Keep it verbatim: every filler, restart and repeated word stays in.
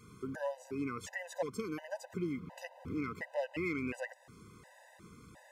You know, Scream School ten, I mean, that's a pretty, you know, kick butt game, and there's like